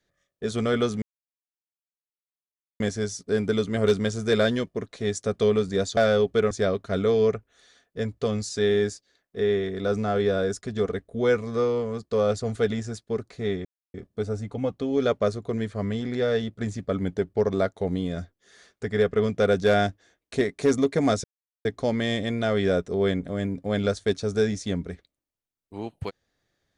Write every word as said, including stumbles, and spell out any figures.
Es uno de los meses, eh, de los mejores meses del año porque está todos los días soleado, pero demasiado calor. Entonces, eh, las navidades que yo recuerdo, todas son felices porque, eh, pues así como tú, la paso con mi familia y principalmente por la comida. Te quería preguntar allá, ¿qué, qué es lo que más se come en Navidad o en, o en, o en las fechas de diciembre? Uh, pues.